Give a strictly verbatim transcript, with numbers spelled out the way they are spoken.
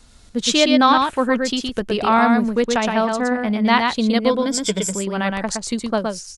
But she had naught for her teeth but the arm with which I held her, and in that she nibbled mischievously when I pressed too close.